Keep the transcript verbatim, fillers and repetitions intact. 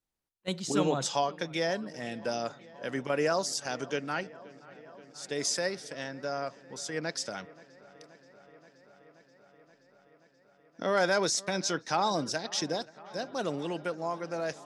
Thank you so much. We will talk again, and uh, everybody else, have a good night. Stay safe, and uh, we'll see you next time. All right, that was Spencer Collins. Actually, that, that went a little bit longer than I thought.